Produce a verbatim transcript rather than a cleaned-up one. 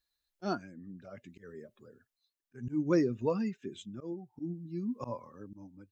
I'm Doctor Gary Epler. The new way of life is know who you are moment